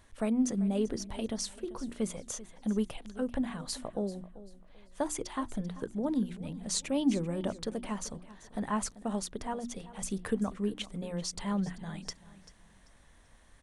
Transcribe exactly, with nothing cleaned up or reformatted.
Friends and neighbours paid us frequent visits, and we kept open house for all. Thus it happened that one evening a stranger rode up to the castle and asked for hospitality, as he could not reach the nearest town that night.